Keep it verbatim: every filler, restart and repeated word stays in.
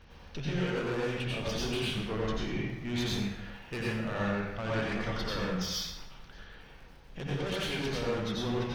The evaluation of solutions we're going to be using in our I D E C experiments. In the question experiments,